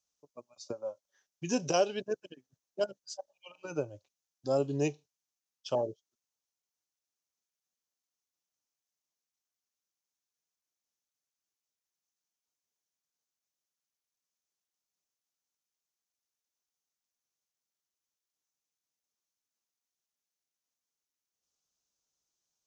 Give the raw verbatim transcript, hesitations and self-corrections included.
O da mesela. Bir de derbi ne demek? Derbi sana göre ne demek? Derbi ne çağrıştırıyor?